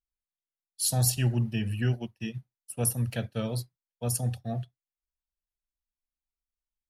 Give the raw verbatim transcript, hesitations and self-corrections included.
cent six route des Vieux Rotés, soixante-quatorze, trois cent trente,